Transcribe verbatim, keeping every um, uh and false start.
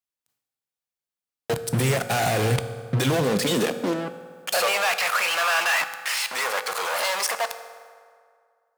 Det är... Det låg någonting i det. Mm. Det är verkligen skillnad med det där. Det är verkligen skillnad. Vi ska